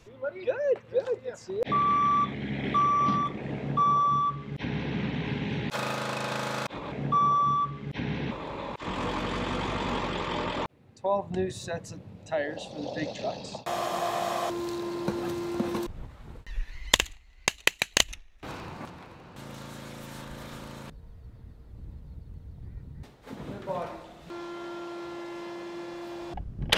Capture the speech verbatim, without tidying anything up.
Good, good. Good to see you. twelve new sets of tires for the big trucks.